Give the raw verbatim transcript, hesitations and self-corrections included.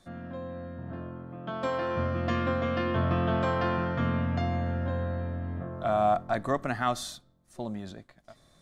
Uh, I grew up in a house full of music.